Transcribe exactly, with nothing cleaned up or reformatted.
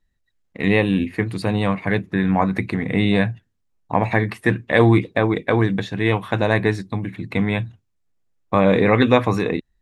اللي هي الفيمتو ثانية والحاجات المعادلات الكيميائية. عمل حاجات كتير قوي قوي قوي للبشرية، وخد عليها جائزة نوبل في الكيمياء. فالراجل ده فظيع.